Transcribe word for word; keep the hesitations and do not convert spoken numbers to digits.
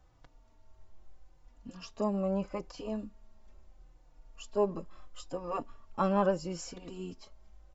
ну что мы не хотим чтобы чтобы она развеселить